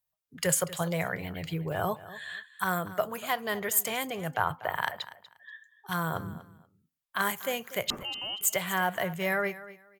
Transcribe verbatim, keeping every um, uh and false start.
disciplinarian, if you will. Um, but we had an understanding about that. Um, I think that she needs to have a very